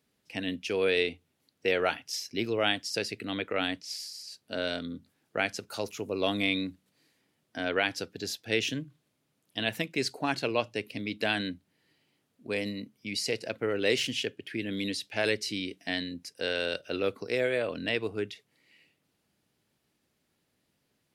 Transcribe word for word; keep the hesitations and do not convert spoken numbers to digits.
can enjoy their rights, legal rights, socioeconomic rights, um, rights of cultural belonging, uh, rights of participation. And I think there's quite a lot that can be done when you set up a relationship between a municipality and uh, a local area or neighborhood